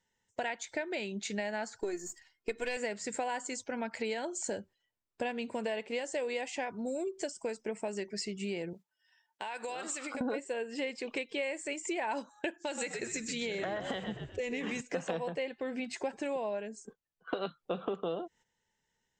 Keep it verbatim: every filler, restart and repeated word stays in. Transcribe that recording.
praticamente, né, nas coisas. Porque, por exemplo, se falasse isso para uma criança, para mim, quando eu era criança, eu ia achar muitas coisas para eu fazer com esse dinheiro. Agora você fica pensando, gente, o que, que é essencial para fazer com esse dinheiro? Tendo em vista que eu só vou ter ele por vinte e quatro horas.